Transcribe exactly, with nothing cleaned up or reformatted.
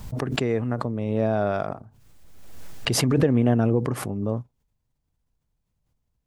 porque es una comedia que siempre termina en algo profundo